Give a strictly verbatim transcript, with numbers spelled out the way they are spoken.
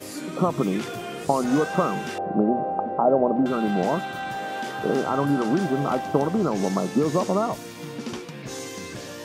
the company on your terms. I mean, I don't want to be here anymore. I don't need a reason. I just don't want to be here no more. My deal's up and out.